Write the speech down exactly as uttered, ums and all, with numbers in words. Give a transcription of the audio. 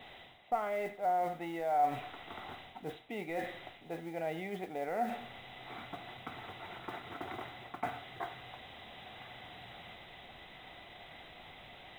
side of the um, the spigot that we're gonna use it later.